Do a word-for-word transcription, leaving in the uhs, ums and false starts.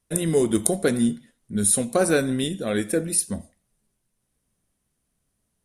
Les animaux de compagnie ne sont pas admis dans l'établissement.